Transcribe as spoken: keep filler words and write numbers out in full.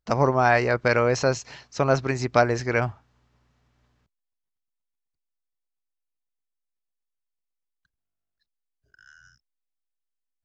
Plataforma haya, pero esas son las principales, creo.